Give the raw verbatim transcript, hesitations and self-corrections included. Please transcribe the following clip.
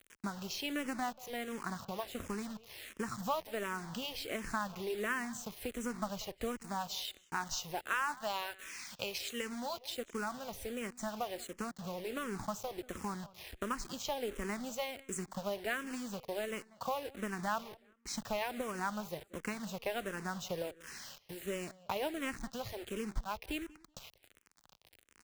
מרגישים לגבי עצמנו, אנחנו ממש יכולים לחוות ולהרגיש איך הגלילה האינסופית הזאת ברשתות וההשוואה והשלמות שכולם מנסים לייצר ברשתות גורמים לנו לחוסר ביטחון. ממש אי אפשר להתעלם מזה, זה קורה גם לי, זה קורה לכל בן אדם שקיים בעולם הזה, אוקיי? משקר הבן אדם שלו. והיום אני הולכת לתת לכם כלים פרקטיים